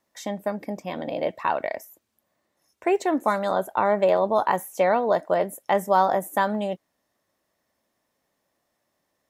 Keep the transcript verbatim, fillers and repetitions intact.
from contaminated powders. Preterm formulas are available as sterile liquids as well as some new